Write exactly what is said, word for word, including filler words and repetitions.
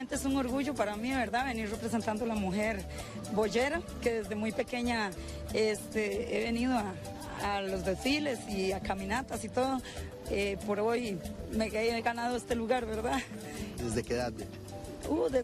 Es un orgullo para mí, ¿verdad?, venir representando a la mujer boyera, que desde muy pequeña este, he venido a, a los desfiles y a caminatas y todo. Eh, por hoy me he ganado este lugar, ¿verdad? ¿Desde qué edad? Uh, de